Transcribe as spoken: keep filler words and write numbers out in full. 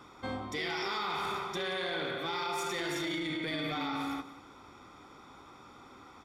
Der Achte war's, der sie bewacht.